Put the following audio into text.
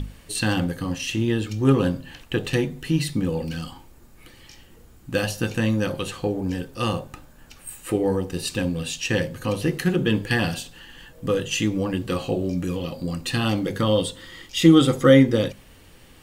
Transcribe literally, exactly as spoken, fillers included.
sign because she is willing to take piecemeal now. That's the thing that was holding it up for the stimulus check, because it could have been passed, but she wanted the whole bill at one time because she was afraid that